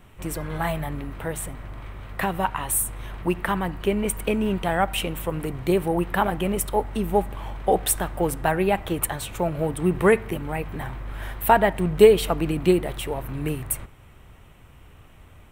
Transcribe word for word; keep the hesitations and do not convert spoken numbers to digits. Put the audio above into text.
it is online and in person. Cover us. We come against any interruption from the devil. We come against all evil obstacles, barricades, and strongholds. We break them right now. Father, today shall be the day that you have made.